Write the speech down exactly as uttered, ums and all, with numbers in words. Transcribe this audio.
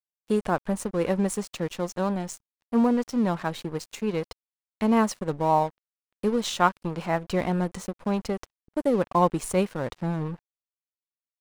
He thought principally of Missus Churchill's illness, and wanted to know how she was treated. And as for the ball, it was shocking to have dear Emma disappointed, but they would all be safer at home.